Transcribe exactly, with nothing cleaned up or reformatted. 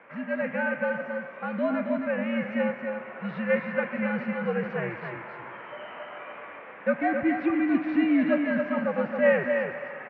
de delegadas, a nona Conferência dos Direitos da Criança e do Adolescente. Eu quero pedir um minutinho de atenção para vocês.